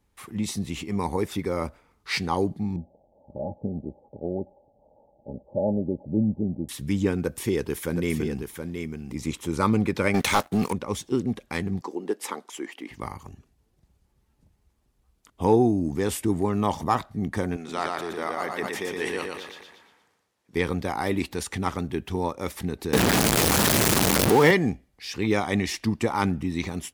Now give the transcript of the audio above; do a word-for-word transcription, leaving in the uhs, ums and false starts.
ließen sich immer häufiger Schnauben, rachelndes Stroh und zorniges, winselndes Wiehern der Pferde vernehmen, vernehmen, die sich zusammengedrängt hatten und aus irgendeinem Grunde zanksüchtig waren. »Ho, wirst du wohl noch warten können«, sagte, sagte der alte Pferdehirt, während er eilig das knarrende Tor öffnete. »Wohin?« schrie er eine Stute an, die sich ans